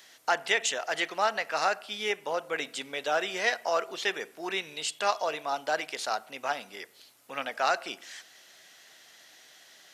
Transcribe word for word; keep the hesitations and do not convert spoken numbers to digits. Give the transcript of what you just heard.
अध्यक्ष अजय कुमार ने कहा कि ये बहुत बड़ी जिम्मेदारी है और उसे वे पूरी निष्ठा और ईमानदारी के साथ निभाएंगे। उन्होंने कहा कि